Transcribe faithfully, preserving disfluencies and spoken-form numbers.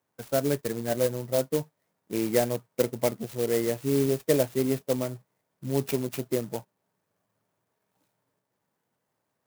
empezarla y terminarla en un rato y ya no preocuparte sobre ella. Sí, es que las series toman mucho, mucho tiempo.